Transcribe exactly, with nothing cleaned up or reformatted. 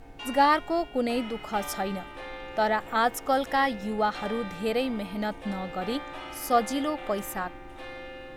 रोजगारको कुनै दुःख छैन, तर आजकलका युवाहरू धेरै मेहनत नगरी सजिलो पैसा